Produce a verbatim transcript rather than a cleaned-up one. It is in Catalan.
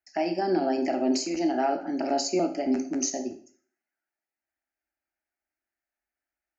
Hagen a la intervenció general en relació al premi concedit.